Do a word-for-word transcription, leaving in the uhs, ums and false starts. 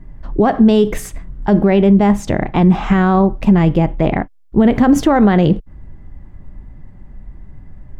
What makes a great investor, and how can I get there? When it comes to our money,